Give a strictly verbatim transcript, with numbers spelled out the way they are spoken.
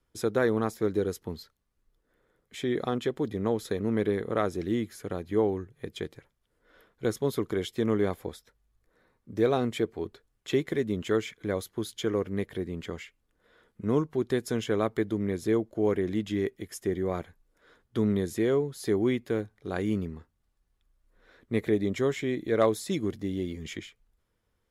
să dai un astfel de răspuns. Și a început din nou să enumere razele X, radioul, et cetera. Răspunsul creștinului a fost: de la început, cei credincioși le-au spus celor necredincioși: nu-L puteți înșela pe Dumnezeu cu o religie exterioară. Dumnezeu se uită la inimă. Necredincioșii erau siguri de ei înșiși.